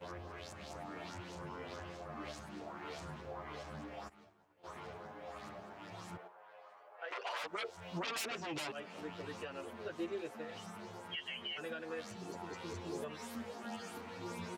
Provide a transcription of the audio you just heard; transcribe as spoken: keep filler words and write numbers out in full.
गाने गाने में